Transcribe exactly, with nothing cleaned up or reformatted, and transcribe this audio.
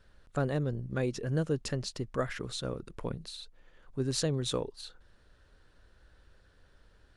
Van Emmen made another tentative brush or so at the points, with the same results.